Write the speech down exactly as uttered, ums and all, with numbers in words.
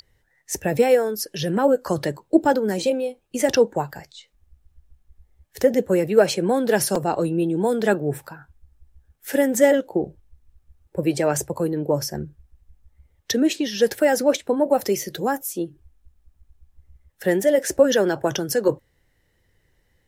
sprawiając, że mały kotek upadł na ziemię i zaczął płakać. Wtedy pojawiła się mądra sowa o imieniu Mądra Główka. Frędzelku, powiedziała spokojnym głosem, czy myślisz, że twoja złość pomogła w tej sytuacji? Frędzelek spojrzał na płaczącego